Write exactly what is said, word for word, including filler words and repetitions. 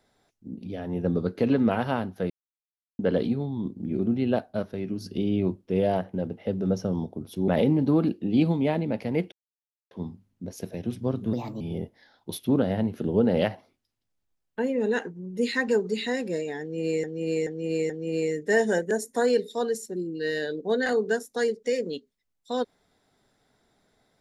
يعني لما بتكلم معاها عن فيروز بلاقيهم يقولوا لي لا فيروز ايه وبتاع، احنا بنحب مثلا ام كلثوم، مع ان دول ليهم يعني مكانتهم. بس فيروز برضو يعني يعني اسطوره يعني في الغنى يعني. ايوه، لا دي حاجه ودي حاجه، يعني يعني يعني يعني ده ده ستايل خالص في ال- الغنى، وده ستايل تاني خالص.